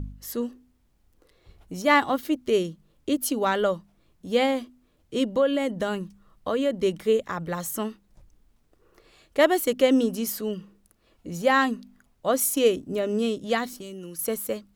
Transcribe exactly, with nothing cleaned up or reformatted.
Su ja ofite itiwalor ye ibolendin oye degré ablason kebeseke midi su ja osie yamie yafienu sese